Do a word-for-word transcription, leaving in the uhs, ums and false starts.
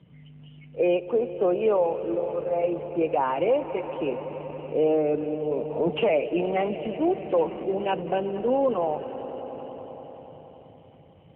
E questo io lo vorrei spiegare perché ehm, c'è innanzitutto un abbandono